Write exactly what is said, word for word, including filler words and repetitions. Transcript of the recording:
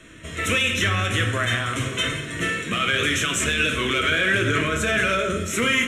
Sweet Georgia Brown, ma belle chancelle pour la belle demoiselle. Sweet